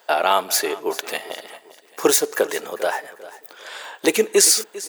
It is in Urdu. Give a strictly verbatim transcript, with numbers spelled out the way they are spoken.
آرام سے اٹھتے ہیں، فرصت کا دن ہوتا ہے، لیکن اس